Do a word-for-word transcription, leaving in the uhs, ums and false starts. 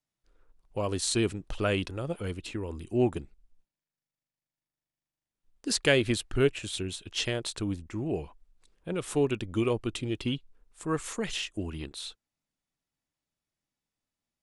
while his servant played another overture on the organ. This gave his purchasers a chance to withdraw and afforded a good opportunity for a fresh audience.